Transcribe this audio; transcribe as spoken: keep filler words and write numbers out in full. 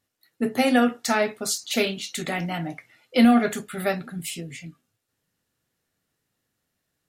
The payload type was changed to dynamic in order to prevent confusion.